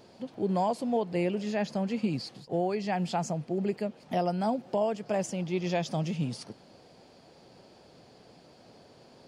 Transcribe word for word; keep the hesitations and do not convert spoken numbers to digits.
o nosso modelo de gestão de riscos. Hoje, a administração pública ela não pode prescindir de gestão de risco.